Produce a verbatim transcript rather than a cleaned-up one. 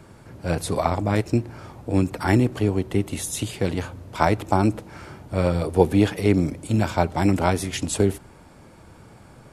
äh, zu arbeiten. Und eine Priorität ist sicherlich Breitband, äh, wo wir eben innerhalb einunddreißig zwölf